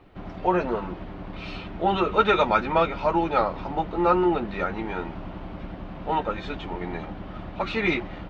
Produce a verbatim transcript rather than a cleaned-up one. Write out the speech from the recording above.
올해는 오늘 어제가 마지막에 하루 그냥 한번 끝났는 건지 아니면 오늘까지 있을지 모르겠네요. 확실히